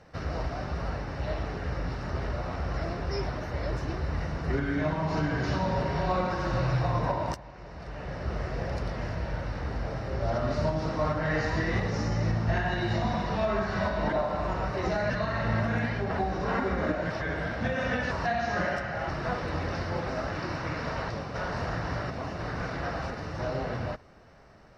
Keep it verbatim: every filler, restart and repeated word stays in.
Sponsored by Race Kids, and the top car is actually X-ray.